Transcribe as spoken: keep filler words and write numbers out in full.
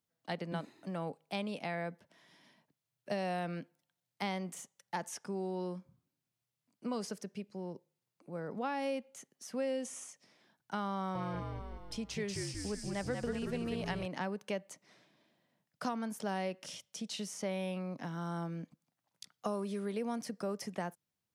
I did not know any Arab. Um, and at school, most of the people were white, Swiss. Um, teachers, teachers would, would never, never believe, believe in me. me. I mean, I would get comments like teachers saying, um, oh, you really want to go to that